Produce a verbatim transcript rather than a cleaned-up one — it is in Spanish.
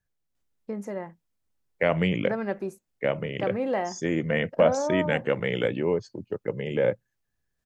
¿Quién será? Camila. Dame una pista. Camila. Camila. Sí, me fascina Oh, Camila. Yo escucho a Camila